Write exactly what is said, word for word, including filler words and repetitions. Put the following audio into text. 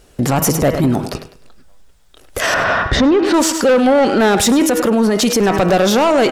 двадцать пять минут. Пшеницу в Крыму, пшеница в Крыму значительно подорожала,